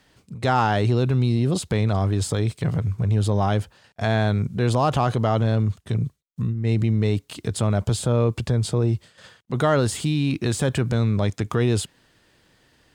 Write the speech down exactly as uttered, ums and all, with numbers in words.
guy. He lived in medieval Spain, obviously, given when he was alive. And there's a lot of talk about him. Can maybe make its own episode potentially. Regardless, he is said to have been like the greatest